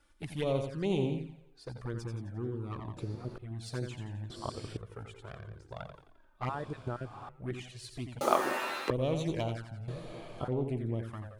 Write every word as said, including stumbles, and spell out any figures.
If you ask me, said Prince Andrew without looking up, he was censuring his father for the first time in his life. I did not wish to speak about it, but as you asked me, I will give you my frank